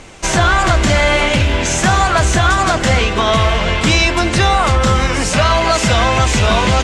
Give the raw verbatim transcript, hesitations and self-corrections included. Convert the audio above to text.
Solo day, solo solo day boy. 기분 좋은 solo solo solo